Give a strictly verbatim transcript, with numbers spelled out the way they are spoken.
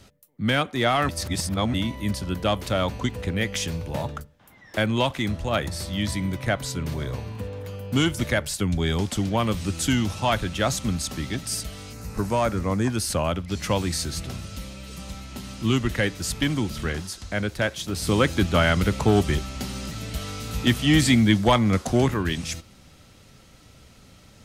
Mount the R M S into the dovetail quick connection block and lock in place using the capstan wheel. Move the capstan wheel to one of the two height adjustment spigots provided on either side of the trolley system. Lubricate the spindle threads and attach the selected diameter core bit. If using the one and a quarter inch